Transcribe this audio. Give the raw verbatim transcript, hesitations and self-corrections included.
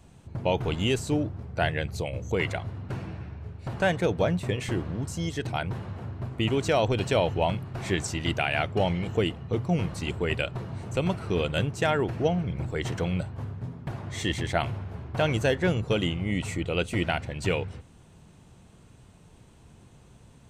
包括耶稣担任总会长。但这完全是无稽之谈。比如教会的教皇是极力打压光明会和共济会的，怎么可能加入光明会之中呢？事实上，当你在任何领域取得了巨大成就，